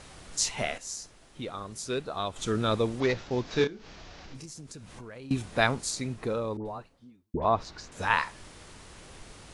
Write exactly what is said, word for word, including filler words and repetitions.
"Tess," he answered after another whiff or two, "it isn't a brave, bouncing girl like you who asks that."